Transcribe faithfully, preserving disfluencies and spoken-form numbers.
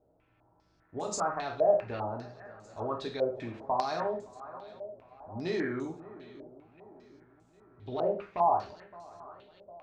Once I have that done, I want to go to File, New, Blank File.